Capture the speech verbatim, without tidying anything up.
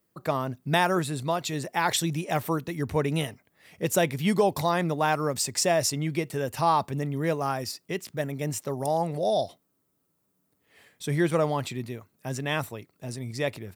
work on matters as much as actually the effort that you're putting in. It's like if you go climb the ladder of success and you get to the top and then you realize it's been against the wrong wall. So here's what I want you to do as an athlete, as an executive.